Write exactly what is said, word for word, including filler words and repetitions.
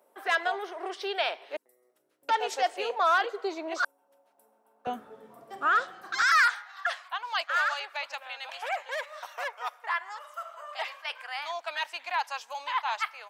Înseamnă rușine. Ca niște filmări. Tu te jignești. Ha? Dar nu mai călăi pe aici prin emisiune. Dar nu, că e secret. Nu, că mi-ar fi grea, ți-aș vomita, știu.